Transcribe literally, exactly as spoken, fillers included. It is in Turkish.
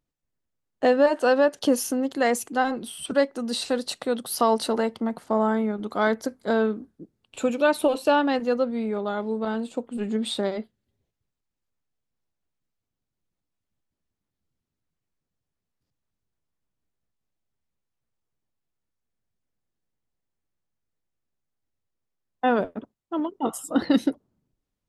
Evet, evet, kesinlikle eskiden sürekli dışarı çıkıyorduk, salçalı ekmek falan yiyorduk. Artık e, çocuklar sosyal medyada büyüyorlar. Bu bence çok üzücü bir şey. Evet. Ama nasıl?